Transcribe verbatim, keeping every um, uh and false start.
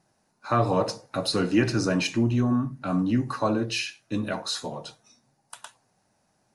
Harrod absolvierte sein Studium am New College in Oxford.